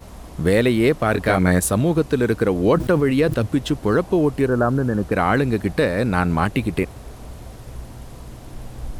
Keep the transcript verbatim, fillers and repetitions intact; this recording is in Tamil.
வேலையே பார்க்காம சமூகத்துல இருக்கிற ஓட்ட வழியா தப்பிச்சு பொழப்ப ஓட்டிரலாம்னு நினைக்கிற ஆளுங்க கிட்ட நான் மாட்டிக்கிட்டேன்.